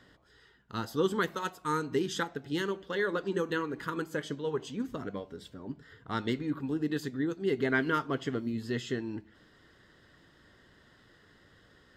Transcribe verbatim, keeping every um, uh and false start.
Uh, so those are my thoughts on They Shot the Piano Player. Let me know down in the comment section below what you thought about this film. Uh, maybe you completely disagree with me. Again, I'm not much of a musician